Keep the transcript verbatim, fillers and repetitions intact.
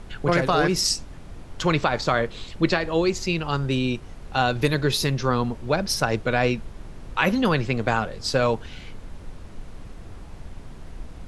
which I'd always twenty-five, sorry, which I'd always seen on the uh, Vinegar Syndrome website, but I I didn't know anything about it. So